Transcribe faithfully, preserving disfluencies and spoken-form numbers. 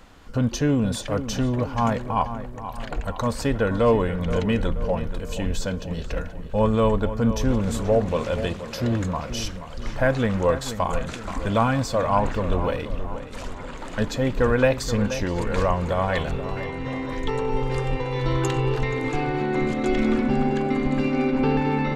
Pontoons are too high up. I consider lowering the middle point a few centimeters, although the pontoons wobble a bit too much. Paddling works fine, the lines are out of the way. I take a relaxing tour around the island.